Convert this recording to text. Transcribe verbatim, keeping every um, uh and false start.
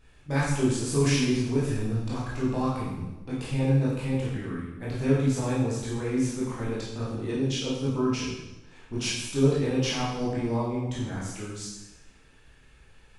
Masters associated with him Doctor Bachin, a canon of Canterbury, and their design was to raise the credit of an image of the Virgin, which stood in a chapel belonging to Masters.